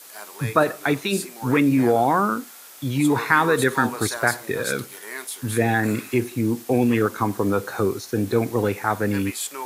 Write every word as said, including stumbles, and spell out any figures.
But I think when you are, you have a different perspective than if you only are come from the coast and don't really have any